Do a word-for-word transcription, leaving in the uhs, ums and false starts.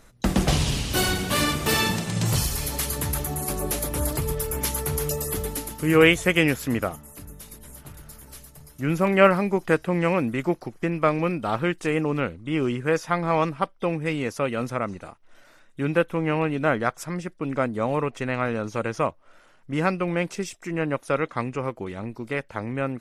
브이오에이 세계뉴스입니다. 윤석열 한국 대통령은 미국 국빈 방문 나흘째인 오늘 미 의회 상하원 합동회의에서 연설합니다. 윤 대통령은 이날 약 삼십 분간 영어로 진행할 연설에서 미 한동맹 칠십 주년 역사를 강조하고 양국의 당면